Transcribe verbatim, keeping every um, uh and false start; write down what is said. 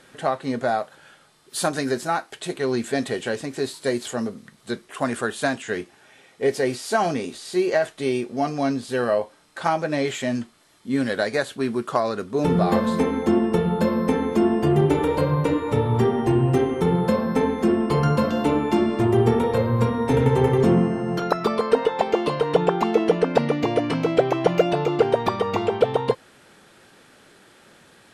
talking about something that's not particularly vintage. I think this dates from the twenty-first century. It's a Sony C F D one ten combination unit. I guess we would call it a boombox.